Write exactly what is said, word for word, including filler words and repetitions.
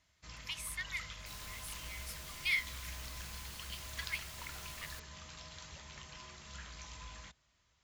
Vissa människor ser så unga ut och inte har gjort något.